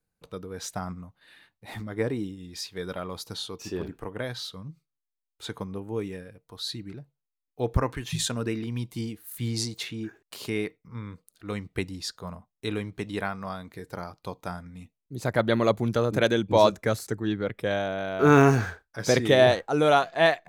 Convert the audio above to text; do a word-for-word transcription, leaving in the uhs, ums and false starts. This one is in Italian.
da dove stanno e magari si vedrà lo stesso tipo di Sì. progresso? Secondo voi è possibile? O proprio ci sono dei limiti fisici che mm, lo impediscono e lo impediranno anche tra tot anni? Mi sa che abbiamo la puntata tre del podcast qui perché... Ah, Eh sì, Perché, allora, è,